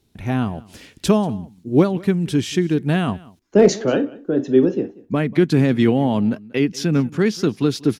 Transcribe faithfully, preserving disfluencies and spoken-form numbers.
How. Tom, welcome to Shoot It Now. Thanks, Craig. Great to be with you. Mate, good to have you on. It's an impressive list of